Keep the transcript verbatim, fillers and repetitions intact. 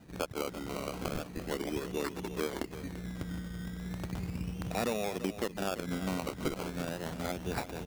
I don't want to be put out in the mouth. I just